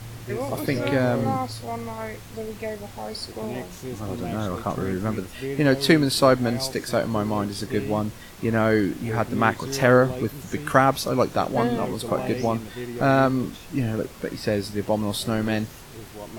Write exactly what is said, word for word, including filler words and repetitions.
What I think the um, last one like, that we gave a high score. I don't know. I can't really remember. You know, Tomb of the Cybermen sticks out in my mind as a good one. You know, you had the Macro Terror with the big crabs. I like that one. That was quite a good one. Um, you know, like Betty says, the Abominable Snowmen.